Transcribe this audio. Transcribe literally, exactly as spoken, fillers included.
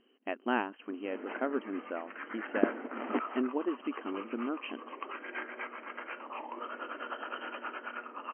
At last, when he had recovered himself, he said, "And what has become of the merchant?"